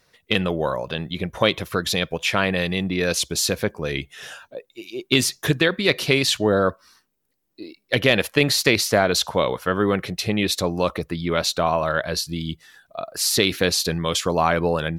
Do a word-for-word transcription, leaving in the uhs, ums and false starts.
in the world, and you can point to, for example, China and India specifically, is could there be a case where, again, if things stay status quo, if everyone continues to look at the U S dollar as the uh, safest and most reliable and